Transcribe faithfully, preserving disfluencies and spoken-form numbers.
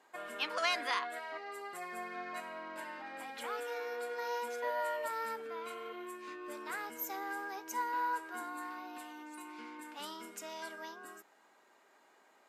Influenza. A dragon lives forever, but not so little boys. Painted wings.